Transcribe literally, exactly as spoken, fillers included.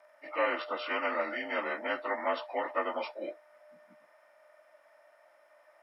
Única estación en la línea de metro más corta de Moscú.